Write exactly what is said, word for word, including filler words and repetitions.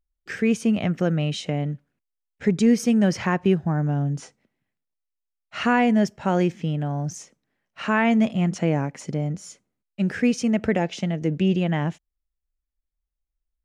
increasing inflammation, producing those happy hormones, high in those polyphenols, high in the antioxidants, increasing the production of the B D N F,